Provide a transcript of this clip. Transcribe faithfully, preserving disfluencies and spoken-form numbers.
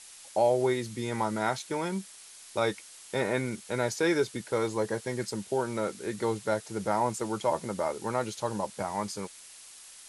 always be in my masculine, like and and and I say this because, like, I think it's important that it goes back to the balance that we're talking about. We're not just talking about balance and